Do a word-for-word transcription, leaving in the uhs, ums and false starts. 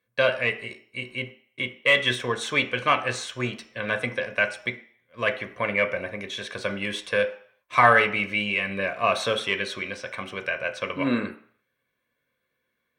it it, it edges towards sweet, but it's not as sweet. And I think that that's be, like you're pointing out, and I think it's just because I'm used to higher A B V and the uh, associated sweetness that comes with that. That sort of mm.